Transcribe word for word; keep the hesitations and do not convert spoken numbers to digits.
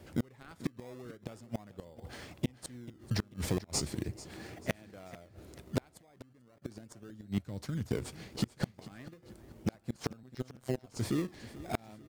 would have to go where it doesn't want to go, into drain philosophy. And uh, that's why Dugin represents a very unique alternative. He's combined that concern with German philosophy um,